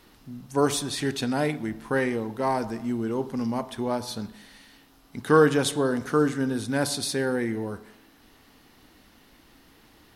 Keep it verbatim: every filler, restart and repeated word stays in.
verses here tonight. We pray, O God, that you would open them up to us and encourage us where encouragement is necessary, or